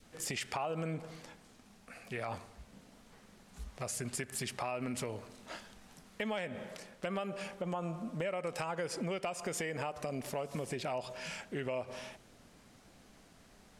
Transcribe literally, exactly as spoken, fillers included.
siebzig Palmen, ja, was sind siebzig Palmen so? Immerhin, wenn man, wenn man mehrere Tage nur das gesehen hat, dann freut man sich auch über